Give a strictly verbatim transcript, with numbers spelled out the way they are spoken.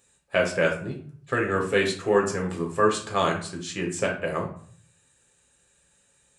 asked Ethne, turning her face towards him for the first time since she had sat down.